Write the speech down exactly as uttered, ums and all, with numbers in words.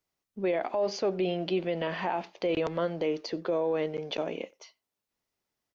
We are also being given a half day on Monday to go and enjoy it.